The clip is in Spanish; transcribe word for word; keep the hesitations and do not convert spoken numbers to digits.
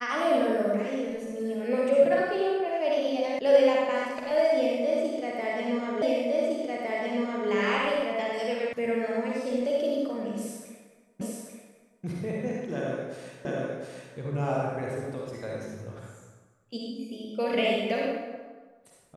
Ay, el olor, ay, Dios mío. No, yo creo que yo preferiría lo de la pasta de dientes y tratar de no hablar, dientes y tratar de no hablar y tratar de beber, pero no, hay gente que ni con eso. Claro, claro. Es una respiración tóxica, dices, ¿no? Sí, sí, correcto.